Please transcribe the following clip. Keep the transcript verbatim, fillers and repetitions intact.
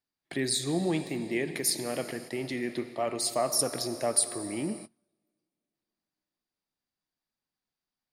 Presumo entender que a senhora pretende deturpar os fatos apresentados por mim?